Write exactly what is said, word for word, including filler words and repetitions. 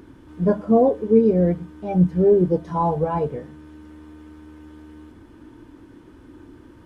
The colt reared and threw the tall rider.